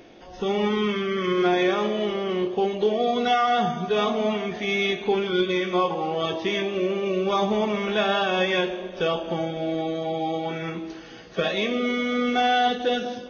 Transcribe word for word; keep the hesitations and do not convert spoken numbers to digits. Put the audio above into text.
ثم ينقضون عهدهم في كل مرة وهم لا يتقون فإما تستطيعون